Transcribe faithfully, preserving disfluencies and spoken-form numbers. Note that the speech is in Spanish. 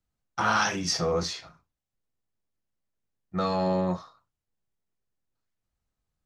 Ay, socio. No.